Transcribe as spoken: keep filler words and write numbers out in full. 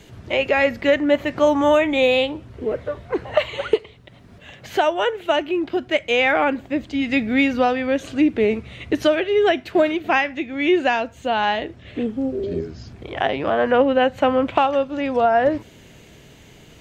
Hey guys, good mythical morning. What the f- Someone fucking put the air on fifty degrees while we were sleeping. It's already like twenty-five degrees outside. Mm-hmm. Jesus. Yeah, you wanna know who that someone probably was?